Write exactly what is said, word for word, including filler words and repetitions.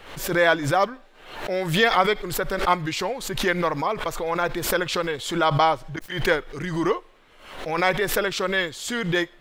réalisable. On vient avec une certaine ambition, ce qui est normal parce qu'on a été sélectionné sur la base de critères rigoureux. On a été sélectionné sur des